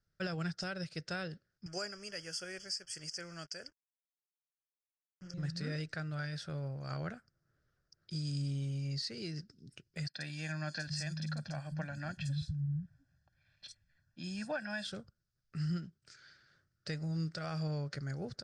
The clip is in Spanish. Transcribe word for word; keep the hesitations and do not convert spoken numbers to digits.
Hola, buenas tardes, ¿qué tal? Bueno, mira, yo soy recepcionista en un hotel. Me estoy Ya. dedicando a eso ahora. Y sí, estoy en un hotel céntrico, trabajo por las noches. Y bueno, eso. Tengo un trabajo que me gusta,